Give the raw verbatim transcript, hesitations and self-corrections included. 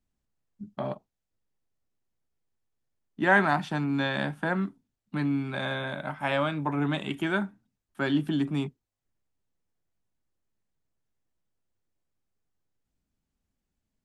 اه يعني عشان آه، فاهم، من آه، حيوان برمائي كده، فليه في الاتنين.